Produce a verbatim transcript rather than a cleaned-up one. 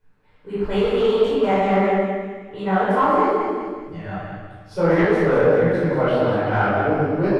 We played the game together. You know, it's all good. Yeah. So here's the here's the question I have with with